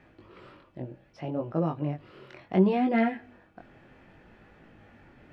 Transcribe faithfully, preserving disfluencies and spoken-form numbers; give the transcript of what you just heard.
ชายหนุ่มก็บอกเนี่ยอันเนี้ยนะ